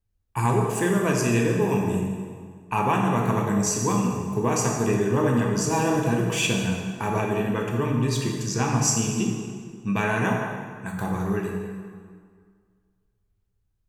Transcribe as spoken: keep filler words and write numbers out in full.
ahabw'okufeerwa abazaire be bombi abaana bakabaganisibwamu kubaasa kureebererwa abanyabuzaara batarikushushana ababaire nibatuura omu disitulikiti za Masindi, Mbarara na Kabarole.